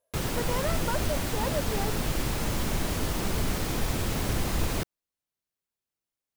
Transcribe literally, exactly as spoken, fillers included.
Banana muffin sandwiches.